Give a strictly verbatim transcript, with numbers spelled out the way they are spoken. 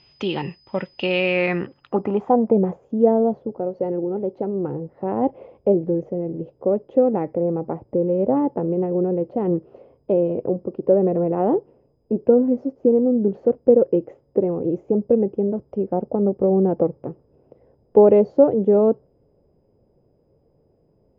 castigan porque utilizan demasiado azúcar, o sea, en algunos le echan manjar, el dulce del bizcocho, la crema pastelera, también algunos le echan eh, un poquito de mermelada y todos esos tienen un dulzor pero extremo y siempre me tiendo a hostigar cuando pruebo una torta. Por eso yo